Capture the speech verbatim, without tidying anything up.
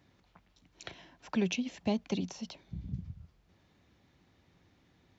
включить в пять тридцать